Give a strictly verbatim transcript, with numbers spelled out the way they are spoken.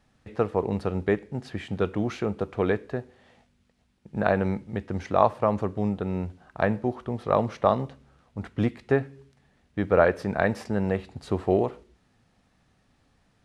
vor unseren Betten zwischen der Dusche und der Toilette in einem mit dem Schlafraum verbundenen Einbuchtungsraum stand und blickte, wie bereits in einzelnen Nächten zuvor,